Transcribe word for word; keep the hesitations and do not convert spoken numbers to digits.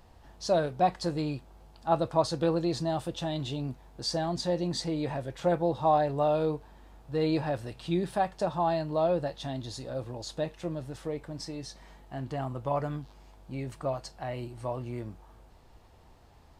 So back to the other possibilities now for changing the sound settings. Here you have a treble, high, low. There you have the Q factor, high and low. That changes the overall spectrum of the frequencies. And down the bottom you've got a volume